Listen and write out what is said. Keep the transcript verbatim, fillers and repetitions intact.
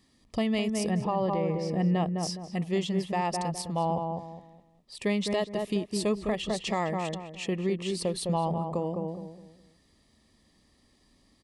Playmates and holidays and nuts and visions vast and small. Strange that the feet so precious charged should reach so small a goal.